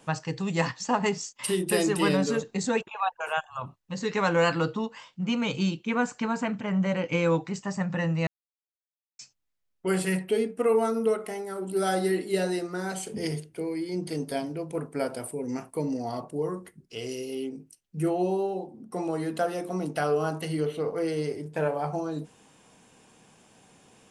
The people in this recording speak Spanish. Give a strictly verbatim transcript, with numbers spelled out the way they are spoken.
más que tuya, ¿sabes? Sí, te Entonces, bueno, eso, es- entiendo. eso hay que valorarlo. Eso hay que valorarlo. Tú, dime, ¿y qué vas, qué vas a emprender eh, o qué estás emprendiendo? Pues estoy probando acá en Outlier y además estoy intentando por plataformas como Upwork. Eh, yo, como yo te había comentado antes, yo so- eh, trabajo en el